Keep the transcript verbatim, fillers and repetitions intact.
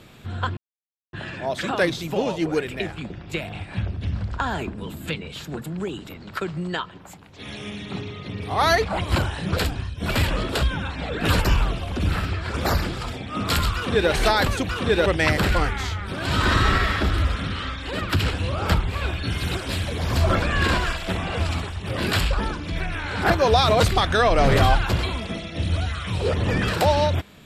Oh, she thinks she bougie with it now. If you dare. I will finish what Raiden could not. All right. She did a side super, she did a Superman punch. I ain't gonna lie though, it's my girl though, y'all. Oh.